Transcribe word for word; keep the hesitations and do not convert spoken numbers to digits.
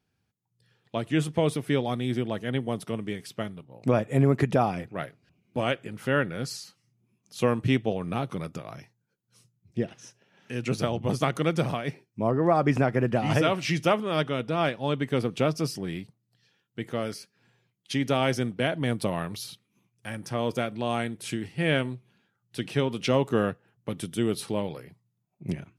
Like, you're supposed to feel uneasy, like anyone's going to be expendable. Right. Anyone could die. Right. But in fairness, certain people are not going to die. Yes. Idris Elba's not going to die. Margot Robbie's not going to die. Def- she's definitely not going to die, only because of Justice League, because she dies in Batman's arms and tells that line to him to kill the Joker, but to do it slowly. Yeah.